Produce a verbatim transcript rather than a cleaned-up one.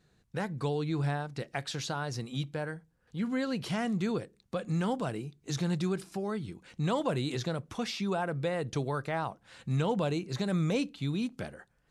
That goal you have to exercise and eat better, you really can do it, but nobody is going to do it for you. Nobody is going to push you out of bed to work out. Nobody is going to make you eat better.